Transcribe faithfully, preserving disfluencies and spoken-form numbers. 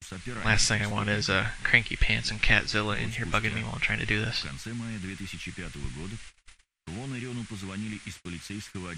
Last thing I want is uh, Cranky Pants and Catzilla in here bugging me while I'm trying to do this.